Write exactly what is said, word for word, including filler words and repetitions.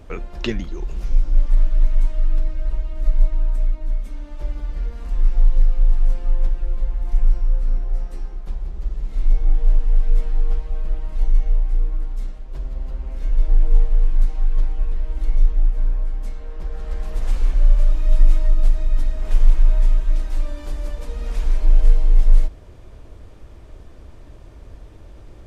¿Qué lío?